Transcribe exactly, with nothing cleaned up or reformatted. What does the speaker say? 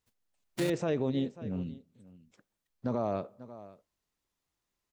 で、最後に、うん、なんか、